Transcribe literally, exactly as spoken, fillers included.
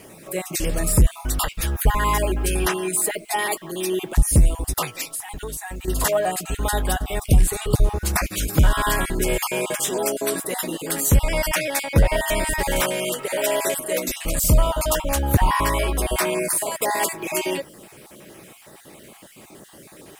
Leban sounds, Friday, Saturday, sounds, Sunday, Sunday, call and the maga, every sound, Monday, Tuesday, Wednesday, Thursday, Friday, Saturday.